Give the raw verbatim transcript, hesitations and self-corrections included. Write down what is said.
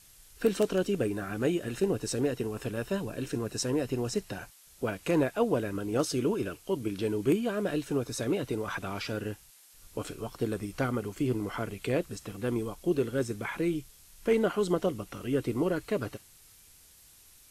في الفترة بين عامي ألف وتسعمائة وثلاثة وألف وتسعمائة وستة، وكان أول من يصل إلى القطب الجنوبي عام ألف وتسعمائة وأحد عشر. وفي الوقت الذي تعمل فيه المحركات باستخدام وقود الغاز البحري، فإن حزمة البطارية المركبة